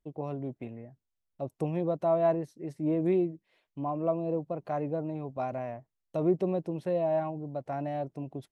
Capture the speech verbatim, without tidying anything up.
Alcohol भी P लिया। अब तुम ही बताओ यार, इस इस ये भी मामला मेरे ऊपर कारीगर नहीं हो पा रहा है। तभी तो मैं तुमसे आया हूँ कि बताने यार, तुम कुछ